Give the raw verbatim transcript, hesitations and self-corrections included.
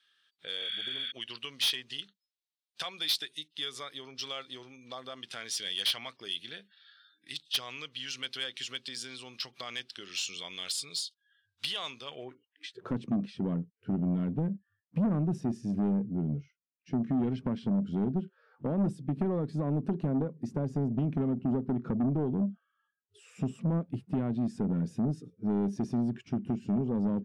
Ee, bu benim uydurduğum bir şey değil. Tam da işte ilk yazan yorumcular yorumlardan bir tanesi, yani yaşamakla ilgili. Hiç canlı bir yüz metre veya iki yüz metre izlediğiniz onu çok daha net görürsünüz, anlarsınız. Bir anda o işte kaç bin kişi var tribünlerde, bir anda sessizliğe bürünür. Çünkü yarış başlamak üzeredir. O anda spiker olarak size anlatırken de isterseniz bin kilometre uzakta bir kabinde olun, susma ihtiyacı hissedersiniz. Sesinizi küçültürsünüz, azaltırsınız.